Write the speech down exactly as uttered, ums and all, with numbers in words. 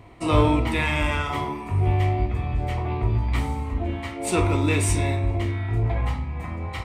Slow down. Took a listen.